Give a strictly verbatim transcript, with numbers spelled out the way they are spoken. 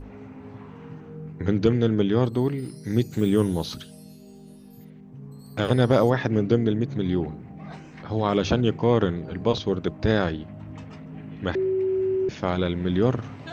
من ضمن المليار دول مية مليون مصري. انا بقى واحد من ضمن المية مليون. هو علشان يقارن الباسورد بتاعي محتاج على المليار